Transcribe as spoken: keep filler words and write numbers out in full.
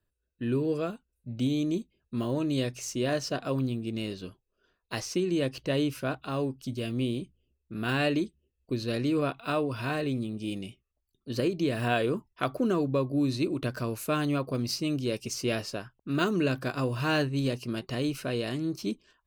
lugha, dini, maoni ya kisiasa au nyinginezo. Asili ya kitaifa au kijamii, mali, kuzaliwa au hali nyingine. Zaidi ya hayo, hakuna ubaguzi utakaofanywa kwa misingi ya kisiasa, mamlaka au hadhi ya kimataifa ya nchi